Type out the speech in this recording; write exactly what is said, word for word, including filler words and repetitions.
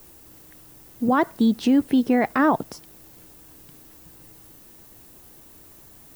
What did you figure out?